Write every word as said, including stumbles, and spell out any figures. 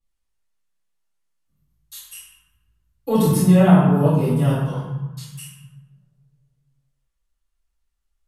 Otu tinyere abụọ ga-enye atọ.